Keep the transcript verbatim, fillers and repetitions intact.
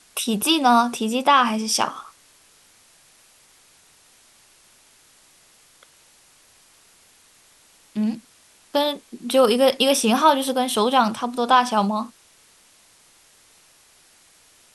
体积呢？体积大还是小？嗯，跟只有一个一个型号，就是跟手掌差不多大小吗？